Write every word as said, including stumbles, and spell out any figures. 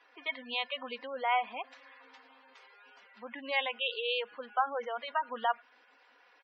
তেতিয়া ধুনীয়াকৈ গুলিটো ওলাই আহে বহুত ধুনীয়া লাগে এই ফুলপাহ হৈ যাওঁতে এবাৰ গোলাপ